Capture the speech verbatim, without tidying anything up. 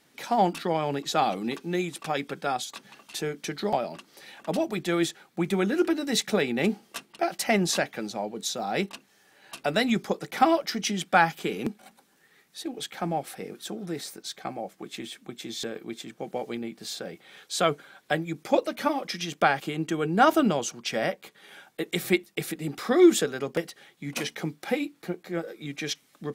can't dry on its own. It needs paper dust to, to dry on. And what we do is we do a little bit of this cleaning, about ten seconds I would say, and then you put the cartridges back in. See what's come off here? It's all this that's come off, which is which is uh, which is what, what we need to see. So, and you put the cartridges back in, do another nozzle check. If it if it improves a little bit, you just compete. You just